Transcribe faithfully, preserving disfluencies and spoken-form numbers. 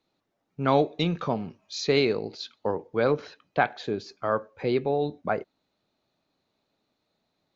No income, sales, or wealth taxes are payable by